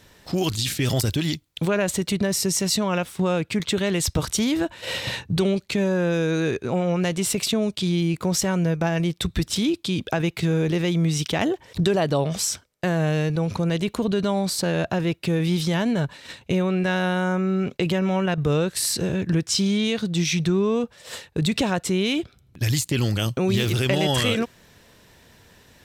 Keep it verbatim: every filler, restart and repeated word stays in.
cours, différents ateliers. Voilà, c'est une association à la fois culturelle et sportive. Donc, euh, on a des sections qui concernent bah, les tout-petits, qui, avec euh, l'éveil musical, de la danse. Euh, donc, on a des cours de danse euh, avec euh, Viviane et on a euh, également la boxe, euh, le tir, du judo, euh, du karaté. La liste est longue, hein. Oui, il y a vraiment, elle est très longue. Euh...